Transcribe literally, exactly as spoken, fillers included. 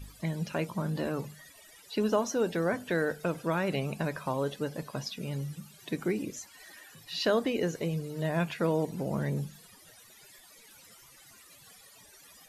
and Taekwondo. She was also a director of riding at a college with equestrian degrees. Shelby is a natural-born